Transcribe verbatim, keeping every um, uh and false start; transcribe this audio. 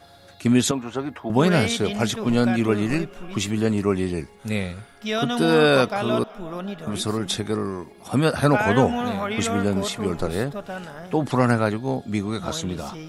김일성 주석이 두 번이나 했어요. 팔십구 년 일월 일일, 구십일 년 일월 일일. 네. 그때 그 문서를 체결을 하면 해놓고도 네. 구십일 년 십이월 달에 또 불안해가지고 미국에 갔습니다.